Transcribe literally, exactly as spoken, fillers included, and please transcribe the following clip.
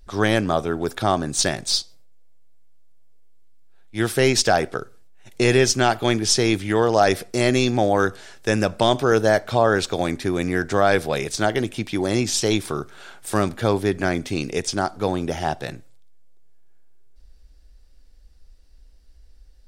grandmother with common sense. Your face diaper. It is not going to save your life any more than the bumper of that car is going to in your driveway. It's not going to keep you any safer from covid nineteen. It's not going to happen.